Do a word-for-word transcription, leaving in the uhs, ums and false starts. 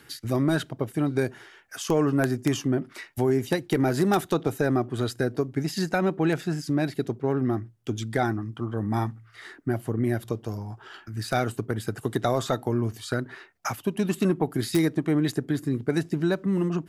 δομές που απευθύνονται σε όλους να ζητήσουμε βοήθεια. Και μαζί με αυτό το θέμα που σας θέτω, επειδή συζητάμε πολύ αυτές τις μέρες και το πρόβλημα των Τζιγκάνων, των Ρωμά, με αφορμή αυτό το δυσάρεστο περιστατικό και τα όσα ακολούθησαν, αυτού του είδους την υποκρισία για την οποία μιλήσατε πριν στην εκπαίδευση, τη βλέπουμε νομίζω